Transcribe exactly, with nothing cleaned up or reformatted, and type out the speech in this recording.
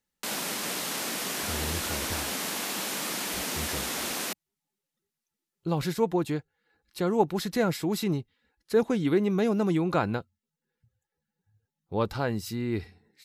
可能可待的听众们。老实说，伯爵，假如我不是这样熟悉你，真会以为您没有那么勇敢呢。我叹息，